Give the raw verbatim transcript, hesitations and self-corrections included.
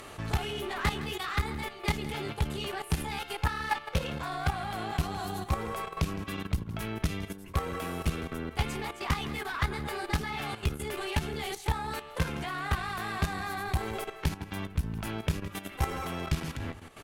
恋の相手があなたになびかぬ時はささやけパピオたちまち相手はあなたの名前をいつも呼ぶのよショートガン